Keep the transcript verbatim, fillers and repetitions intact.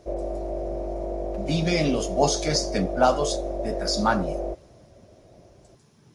Vive en los bosques templados de Tasmania.